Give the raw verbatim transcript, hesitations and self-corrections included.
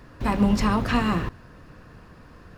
แปดโมงเช้าค่ะ